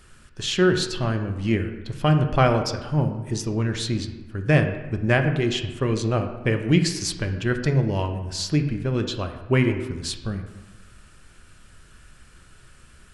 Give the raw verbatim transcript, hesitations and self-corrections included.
The surest time of year to find the pilots at home is the winter season, for then, with navigation frozen up, they have weeks to spend drifting along in the sleepy village life, waiting for the spring.